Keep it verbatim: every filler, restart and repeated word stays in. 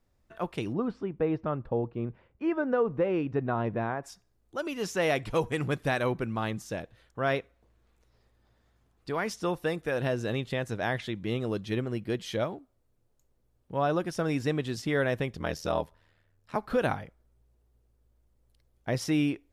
Okay, loosely based on Tolkien, even though they deny that, let me just say I go in with that open mindset, right? Do I still think that it has any chance of actually being a legitimately good show? Well, I look at some of these images here and I think to myself, how could I? I see